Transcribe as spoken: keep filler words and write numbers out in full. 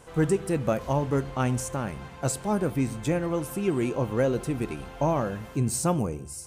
predicted by Albert Einstein as part of his general theory of relativity, are, in some ways,